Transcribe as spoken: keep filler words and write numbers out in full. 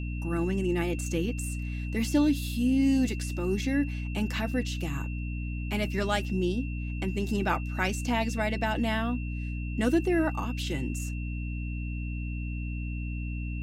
growing in the United States, there's still a huge exposure and coverage gap. And if you're like me and thinking about price tags right about now, know that there are options.